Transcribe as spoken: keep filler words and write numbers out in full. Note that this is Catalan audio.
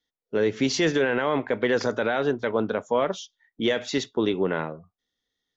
L'edifici és d'una nau amb capelles laterals entre contraforts i absis poligonal.